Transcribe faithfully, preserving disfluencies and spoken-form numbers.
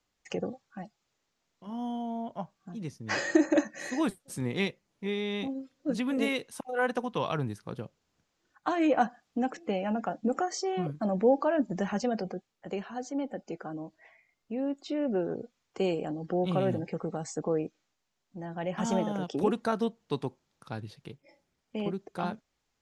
けど、はい。ああ、あ、はいいいですね。すごいですね。え、えーうんそうで自すね。分で触られたことはあるんですか、じゃあ、いい、あ、なくて、いや、なんか、昔、あ？はい。あの、ボーカルで出始めたと、出始めたっていうか、あの、YouTube で、あの、ボーカロイドのええ曲がすごい流れ始めたああー、ポ時、ルカドットとかでしたっけ？ポえーっと、あ、ルカ、